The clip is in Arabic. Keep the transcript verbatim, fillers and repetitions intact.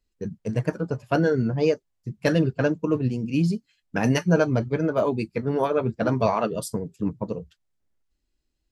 الدكاتره بتتفنن ان هي تتكلم الكلام كله بالانجليزي، مع ان احنا لما كبرنا بقوا بيتكلموا اغلب الكلام بالعربي اصلا في المحاضرات.